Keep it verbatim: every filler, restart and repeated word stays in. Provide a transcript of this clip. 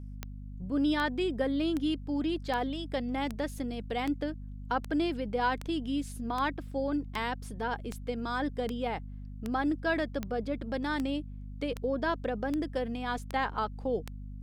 बुनियादी गल्लें गी पूरी चाल्लीं कन्नै दस्सने परैंत्त, अपने विद्यार्थी गी स्मार्टफोन ऐप्स दा इस्तेमाल करियै मनघड़त बजट बनाने ते ओह्दा प्रबंध करने आस्तै आखो।